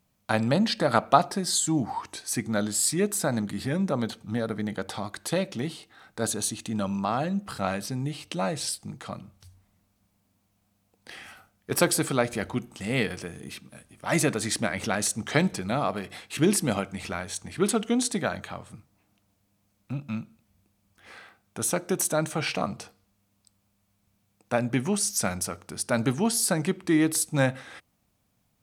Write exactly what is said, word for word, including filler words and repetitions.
Ein Mensch, der Rabatte sucht, signalisiert seinem Gehirn damit mehr oder weniger tagtäglich, dass er sich die normalen Preise nicht leisten kann. Jetzt sagst du vielleicht, ja gut, nee, ich, ich weiß ja, dass ich es mir eigentlich leisten könnte, ne? Aber ich will es mir halt nicht leisten. Ich will es halt günstiger einkaufen. Das sagt jetzt dein Verstand. Dein Bewusstsein sagt es. Dein Bewusstsein gibt dir jetzt eine